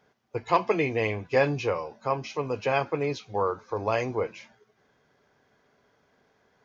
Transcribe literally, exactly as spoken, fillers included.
The company name Genjo comes from the Japanese word for language.